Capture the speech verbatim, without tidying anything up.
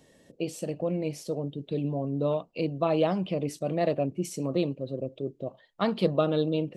essere connesso con tutto il mondo e vai anche a risparmiare tantissimo tempo soprattutto. Anche banalmente